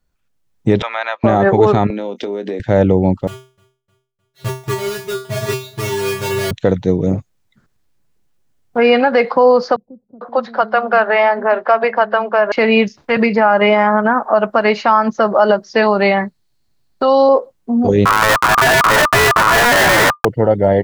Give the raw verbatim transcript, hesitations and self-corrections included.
ये तो मैंने अपने और आंखों के और सामने होते हुए देखा है लोगों का सबने भी देखा है इससे बर्बाद करते हुए। और ये ना देखो, सब कुछ सब कुछ खत्म कर रहे हैं, घर का भी खत्म कर रहे हैं, शरीर से भी जा रहे हैं, है ना, और परेशान सब अलग से हो रहे हैं। तो कोई नहीं, तो थोड़ा गाइड